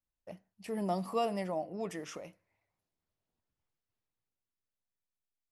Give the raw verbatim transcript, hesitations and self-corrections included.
就是能喝的那种物质水。